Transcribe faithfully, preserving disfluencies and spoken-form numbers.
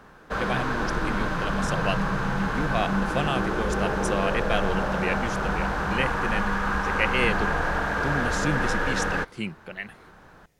Ja vähän muustakin juttelemassa ovat Juha Fanaatikoista saa epäluotettavia ystäviä Lehtinen sekä Eetu Tunne syntisi pistolet Hinkkanen.